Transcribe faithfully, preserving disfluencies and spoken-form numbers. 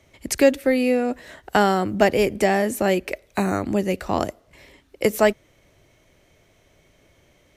it's good for you, um, but it does, like, um, what do they call it? It's like,